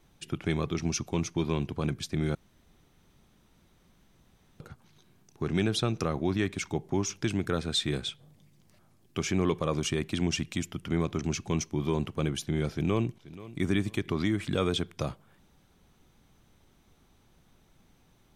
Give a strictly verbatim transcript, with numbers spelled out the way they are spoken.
του Τμήματος Μουσικών Σπουδών του Πανεπιστημίου που ερμήνευσαν τραγούδια και σκοπούς της Μικράς Ασίας. Το σύνολο παραδοσιακής μουσικής του Τμήματος Μουσικών Σπουδών του Πανεπιστημίου Αθηνών ιδρύθηκε το δύο χιλιάδες επτά